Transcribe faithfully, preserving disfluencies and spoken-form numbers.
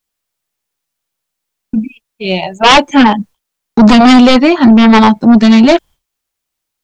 Tabii ki. Zaten bu deneyleri, hani benim anlattığım bu deneyleri